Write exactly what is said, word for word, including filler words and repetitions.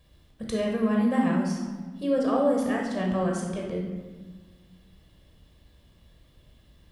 But to everyone in the house, he was always as gentle as a kitten.